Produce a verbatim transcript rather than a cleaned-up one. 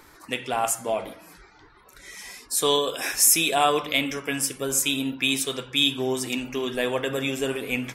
the glass body. So C out, enter principal C in P, so the P goes into like whatever user will enter